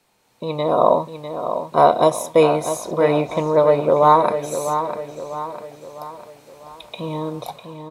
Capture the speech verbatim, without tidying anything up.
you know, you know, a, a space where you can really relax. And, and